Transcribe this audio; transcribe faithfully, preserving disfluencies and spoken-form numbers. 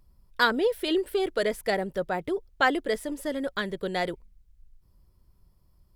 ఆమె ఫిల్మ్ఫేర్ పురస్కారంతో పాటు పలు ప్రశంసలను అందుకున్నారు.